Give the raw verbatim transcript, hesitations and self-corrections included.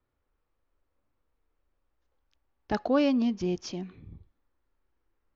Такое не дети.